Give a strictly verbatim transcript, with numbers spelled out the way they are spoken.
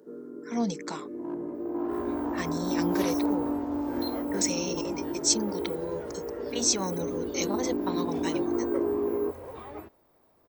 그러니까. 아니, 안 그래도 요새 내 친구도 그 국비 지원으로 대과제빵 학원 다니거든?